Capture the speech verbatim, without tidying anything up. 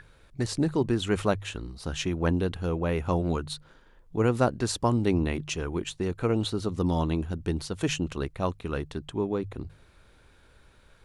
Miss Nickleby's reflections, as she wended her way homewards, were of that desponding nature which the occurrences of the morning had been sufficiently calculated to awaken.